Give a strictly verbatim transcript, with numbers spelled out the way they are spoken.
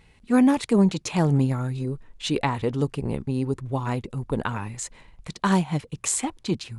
"You're not going to tell me, are you," she added, looking at me with wide-open eyes, "that I have accepted you